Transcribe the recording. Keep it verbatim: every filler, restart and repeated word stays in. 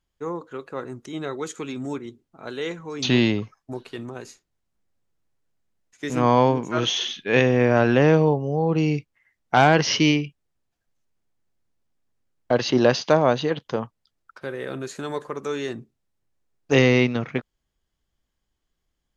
Yo creo que Valentina, Huescol y Muri, Alejo y no Sí, como quién más. Es que sin no, pensar, pues eh, Alejo, Muri, Arsi, Arcila estaba, ¿cierto? creo, no es que no me acuerdo bien. Eh, no recuerdo.